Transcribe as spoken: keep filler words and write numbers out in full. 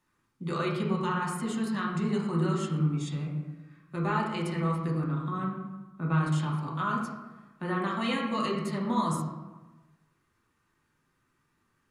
دعایی که با پرستش و تمجید خدا شروع میشه و بعد اعتراف به گناهان و بعد شفاعت و در نهایت با التماس